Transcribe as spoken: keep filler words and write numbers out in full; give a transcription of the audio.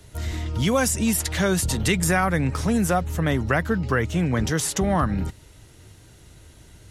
U S East Coast digs out and cleans up from a record-breaking winter storm.